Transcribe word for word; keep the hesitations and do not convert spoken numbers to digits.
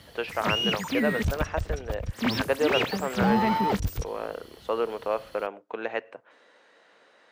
تشرح عندنا وكده، بس انا حاسس ان الحاجات دي نقدر نشوفها من على اليوتيوب، هو المصادر متوفرة من كل حتة.